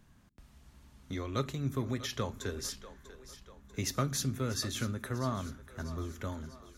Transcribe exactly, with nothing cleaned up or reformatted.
You're looking for witch doctors. He spoke some verses from the Quran and moved on.